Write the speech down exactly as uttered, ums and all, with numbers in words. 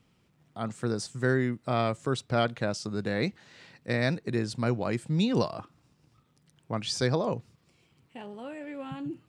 on for this very uh, first podcast of the day, and it is my wife, Mila. Why don't you say hello? Hello, everyone.